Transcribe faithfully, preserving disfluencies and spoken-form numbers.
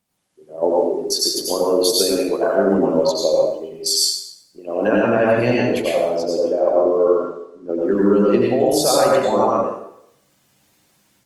You know, it's, it's one of those things where everyone knows about these, you know, and then I've handled trials like that where, you know, you're really, both sides want it.